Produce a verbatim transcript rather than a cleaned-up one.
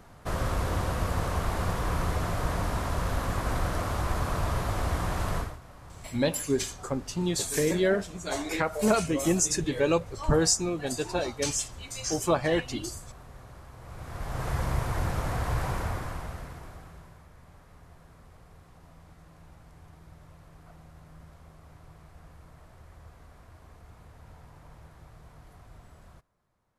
Met with continuous failure, Kepler begins to develop a personal vendetta against O'Flaherty.